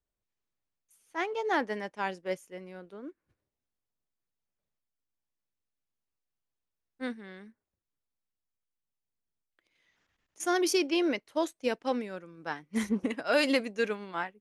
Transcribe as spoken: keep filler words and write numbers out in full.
Sen genelde ne tarz besleniyordun? Hı hı. Sana bir şey diyeyim mi? Tost yapamıyorum ben. Öyle bir durum var.